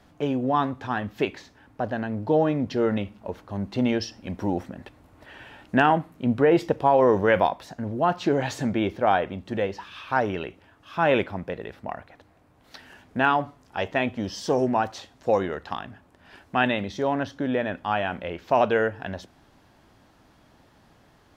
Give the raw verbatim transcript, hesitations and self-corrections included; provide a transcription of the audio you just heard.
a one-time fix, but an ongoing journey of continuous improvement. Now, embrace the power of RevOps and watch your S M B thrive in today's highly, highly competitive market. Now, I thank you so much for your time. My name is Joonas Kyllönen and I am a father and a